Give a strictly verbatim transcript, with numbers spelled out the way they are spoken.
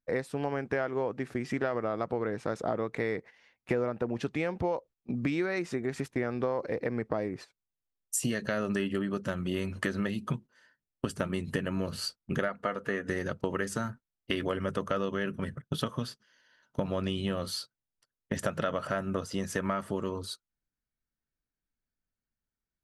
es sumamente algo difícil, la verdad, la pobreza es algo que, que durante mucho tiempo vive y sigue existiendo e- en mi país. Sí, acá donde yo vivo también, que es México, pues también tenemos gran parte de la pobreza, e igual me ha tocado ver con mis propios ojos como niños están trabajando así en semáforos